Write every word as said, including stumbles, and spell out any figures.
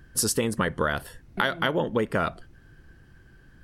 sustains my breath. Mm-hmm. I, I won't wake up.